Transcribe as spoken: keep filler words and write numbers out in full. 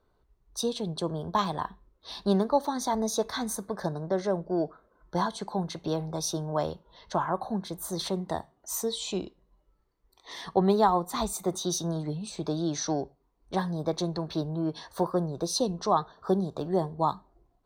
接着你就明白了，你能够放下那些看似不可能的任务，不要去控制别人的行为，转而控制自身的思绪。我们要再次的提醒你，允许的艺术，让你的振动频率符合你的现状和你的愿望。